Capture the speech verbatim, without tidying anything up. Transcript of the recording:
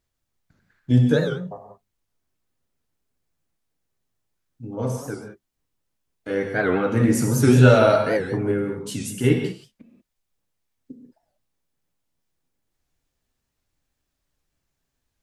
Literal. Nossa, é, cara, é uma delícia. Você já é, comeu cheesecake?